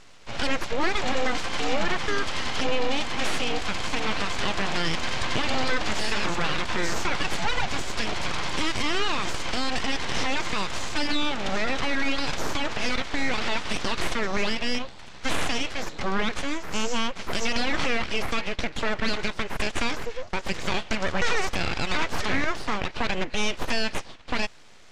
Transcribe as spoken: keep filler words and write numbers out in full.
And it's one of the most beautiful and unique scenes that Singer has ever made. We love the cinematography. It's really distinctive. It is. And it has that Singer rotary, so beautiful. I have the extra rating. The shape is gorgeous. Mm-hmm. And you know how you said you could program different stitches? That's exactly what we just did. And that's beautiful. We put in the bead stitch.